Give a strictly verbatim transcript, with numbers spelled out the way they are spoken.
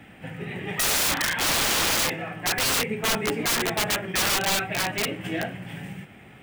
Tapi dikondisikan kepada bendahara P A C, ya.